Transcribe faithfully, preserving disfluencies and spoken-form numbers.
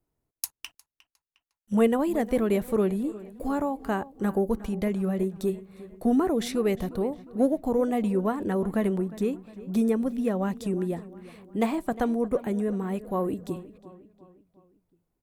Mwena wa irathĩro rĩa bũrũri kwaroka na gũgũtinda riũa rĩingĩ. Kuma rũciũ wetatũ gũgũkorwo na riũa na ũrugarĩ mũingĩ nginya mũthia wa kiumia. Na he bata mũndũ anyue maĩ kwa ũingĩ.